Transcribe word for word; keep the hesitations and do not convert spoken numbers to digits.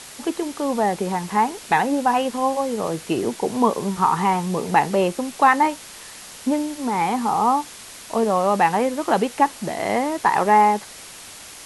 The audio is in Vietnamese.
cái chung cư về thì hàng tháng bạn ấy đi vay thôi, rồi kiểu cũng mượn họ hàng, mượn bạn bè xung quanh ấy. Nhưng mà họ ôi rồi ôi bạn ấy rất là biết cách để tạo ra